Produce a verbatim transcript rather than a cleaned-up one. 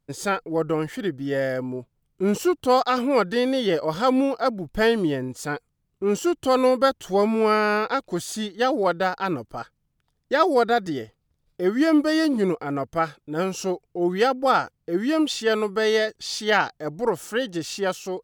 nsa wɔ dɔnhwere biara mu. Nsutɔ ahoɔden ne yɛ ɔha mu abu pɛn mmiɛnsa. Nsutɔ no bɛtoa mu a akosi yɛwoda anɔpa. Yɛwoda deɛ, ewiem bɛyɛ nwunu anɔpa, nanso owia bɔ a ewiem hye no bɛyɛ hye a ɛboro frigye hye so